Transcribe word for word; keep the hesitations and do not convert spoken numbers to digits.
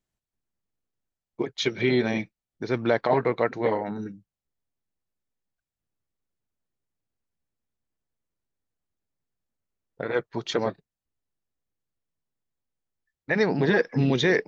कुछ भी नहीं। जैसे ब्लैकआउट और कट हुआ हो। हम्म। अरे पूछो मत। नहीं नहीं, मुझे मुझे